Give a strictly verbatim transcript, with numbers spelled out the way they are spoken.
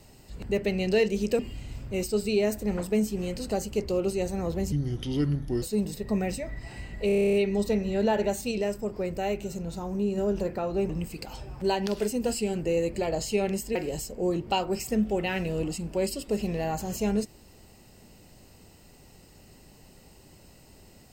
Dependiendo del dígito, estos días tenemos vencimientos, casi que todos los días tenemos vencimientos en impuestos de industria y comercio. Eh, hemos tenido largas filas por cuenta de que se nos ha unido el recaudo unificado. La no presentación de declaraciones tributarias o el pago extemporáneo de los impuestos pues generará sanciones.